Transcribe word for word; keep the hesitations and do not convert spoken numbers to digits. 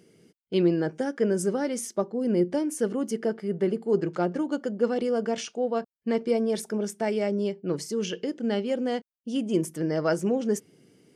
Именно так и назывались спокойные танцы, вроде как и далеко друг от друга, как говорила Горшкова, на пионерском расстоянии, но все же это, наверное, единственная возможность